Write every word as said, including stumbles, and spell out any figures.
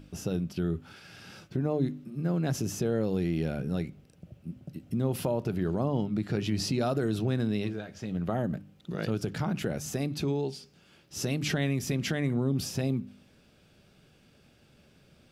said through through no no necessarily uh, like no fault of your own, because you see others win in the exact same environment. Right. So it's a contrast. Same tools, same training, same training rooms, same